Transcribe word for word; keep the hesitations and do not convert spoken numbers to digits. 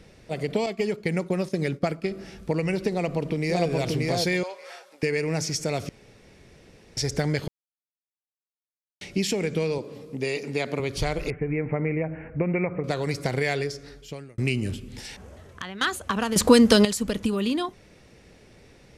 Para que todos aquellos que no conocen el parque, por lo menos tengan la oportunidad, la oportunidad de darse un paseo, de ver unas instalaciones que se están mejorando y sobre todo de, de aprovechar ese día en familia donde los protagonistas reales son los niños. Además, ¿habrá descuento en el Super Tibolino?